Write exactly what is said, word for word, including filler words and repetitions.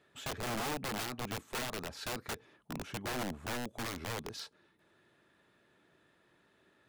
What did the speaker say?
se reuniu do lado de fora da cerca quando chegou o voo com ajudas.